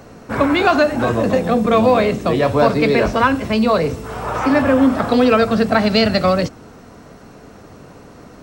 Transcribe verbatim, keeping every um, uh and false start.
Conmigo se, no, no, se no, comprobó no, no, eso. Ella fue porque así, personalmente, señores, si me preguntas cómo yo la veo con ese traje verde, colores